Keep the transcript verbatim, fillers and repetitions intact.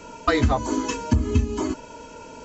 ไปครับ